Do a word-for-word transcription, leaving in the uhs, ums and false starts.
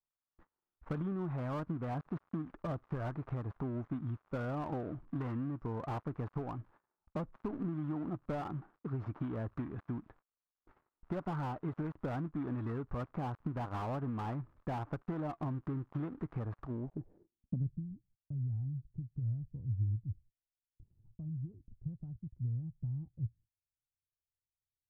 For lige nu hærger den værste sylt- og tørkekatastrofe i fyrre år landene på Afrikas Horn, og to millioner børn risikerer at dø af sult. Derfor har S O S Børnebyerne lavet podcasten Hvad rager det mig?, der fortæller om den glemte katastrofe, og hvad du og jeg kan gøre for at hjælpe. Og en hjælp kan faktisk være bare at